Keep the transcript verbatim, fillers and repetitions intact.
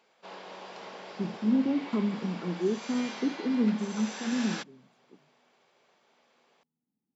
Die Tiere kommen in Europa bis in den Süden Skandinaviens vor.